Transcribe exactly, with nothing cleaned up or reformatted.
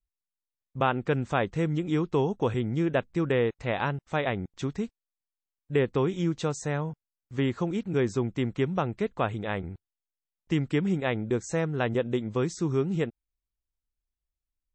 Bạn cần phải thêm những yếu tố của hình như đặt tiêu đề, thẻ an, file ảnh, chú thích. Để tối ưu cho ét e o. Vì không ít người dùng tìm kiếm bằng kết quả hình ảnh. Tìm kiếm hình ảnh được xem là nhận định với xu hướng hiện